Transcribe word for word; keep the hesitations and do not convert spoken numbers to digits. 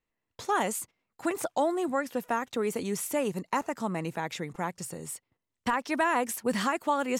Plus, Quince only works with factories that use safe and ethical manufacturing practices. Pack your bags with high-quality